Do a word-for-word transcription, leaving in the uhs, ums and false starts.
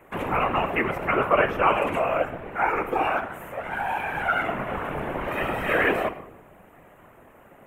I don't know if he was coming, but I shot him. Out of box. Serious.